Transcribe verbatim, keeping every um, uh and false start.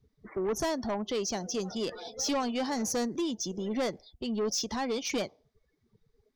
不赞同这项建议，希望约翰森立即离任，并由其他人选。